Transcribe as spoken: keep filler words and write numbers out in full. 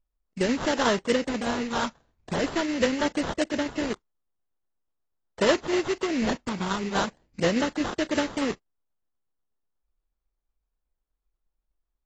電車が遅れた場合は、会社に連絡してください。交通事故になった場合は、連絡してください。